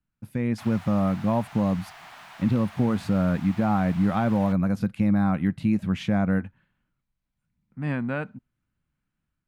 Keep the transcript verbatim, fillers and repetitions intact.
the face with uh, golf clubs until, of course, uh, you died. Your eyeball, like I said, came out. Your teeth were shattered. Man, that